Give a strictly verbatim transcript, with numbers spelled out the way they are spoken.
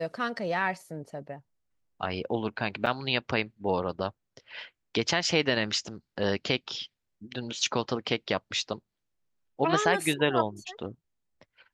Kanka yersin tabii. Ay olur kanki, ben bunu yapayım bu arada. Geçen şey denemiştim. Ee, kek, dümdüz çikolatalı kek yapmıştım. O Aa, mesela nasıl güzel yaptın? olmuştu.